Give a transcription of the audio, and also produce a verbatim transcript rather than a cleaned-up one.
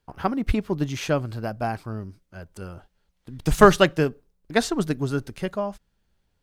How many people did you shove into that back room at the the first like the I guess it was the was it the kickoff?